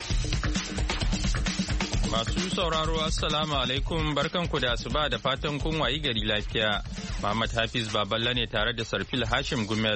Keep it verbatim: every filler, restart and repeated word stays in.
Masu sauraro Assalamu alaikum barkanku da asuba da fatan kun wayi gari lafiya. Muhammad Hafiz Baballa ne tare da Sarfil Hashim Gumel